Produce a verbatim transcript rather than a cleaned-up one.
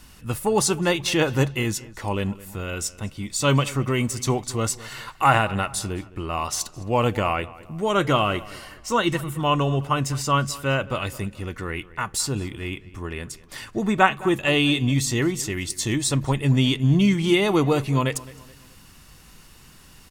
The force of nature that is Colin Furze. Thank you so much for agreeing to talk to us. I had an absolute blast. What a guy. What a guy. Slightly different from our normal pint of science fair, but I think you'll agree. Absolutely brilliant. We'll be back with a new series, Series two, some point in the new year. We're working on it